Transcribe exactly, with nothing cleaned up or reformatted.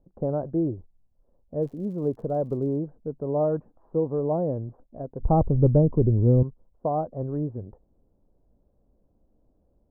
It cannot be. As easily could I believe that the large silver lions at the top of the banqueting room thought and reasoned.